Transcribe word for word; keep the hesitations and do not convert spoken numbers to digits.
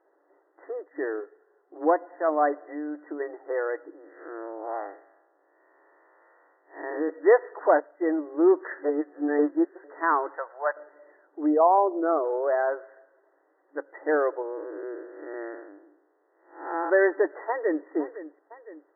Teacher, what shall I do to inherit eternal life? And this question, Luke gives his account of what we all know as the parable. There's a tendency